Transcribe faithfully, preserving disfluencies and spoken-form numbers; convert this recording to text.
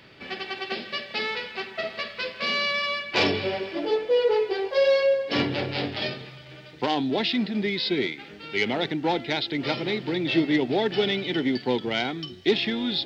From Washington, D C, the American Broadcasting Company brings you the award-winning interview program, Issues